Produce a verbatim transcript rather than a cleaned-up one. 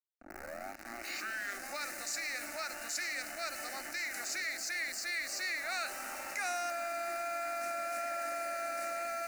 el puerto, sí, el puerto, sí, el puerto, Montillo, sí, sí, sí, sí, gol, gol.